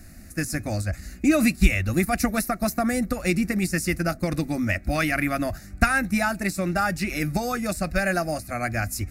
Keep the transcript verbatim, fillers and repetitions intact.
stesse cose. Io vi chiedo, vi faccio questo accostamento e ditemi se siete d'accordo con me. Poi arrivano tanti altri sondaggi e voglio sapere la vostra, ragazzi.